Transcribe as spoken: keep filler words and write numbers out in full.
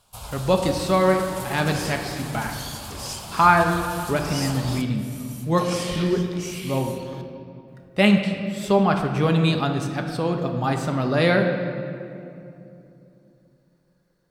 Her book is Sorry I Haven't Texted You Back. Highly recommended reading. Work through it slowly. Thank you so much for joining me on this episode of My Summer Lair.